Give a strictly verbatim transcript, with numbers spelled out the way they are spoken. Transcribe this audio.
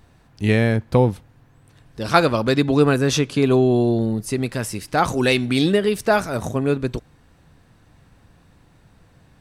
יהיה טוב. דרך אגב, הרבה דיבורים על זה שכאילו צימקס יפתח, אולי אם מילנר יפתח, אנחנו יכולים להיות בטוח.